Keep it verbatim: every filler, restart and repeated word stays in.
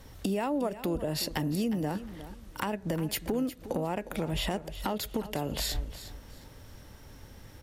Hi ha obertures amb llinda, arc de mig punt o arc rebaixat als portals.